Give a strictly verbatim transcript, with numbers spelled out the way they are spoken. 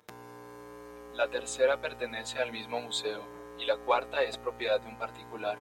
La tercera pertenece al mismo museo y la cuarta es propiedad de un particular.